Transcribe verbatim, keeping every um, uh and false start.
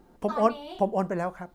ผมโอนผมโอนไปแล้วครับ